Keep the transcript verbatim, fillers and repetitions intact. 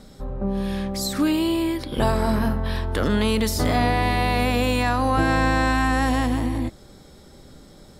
Sweet love, don't need to say a word.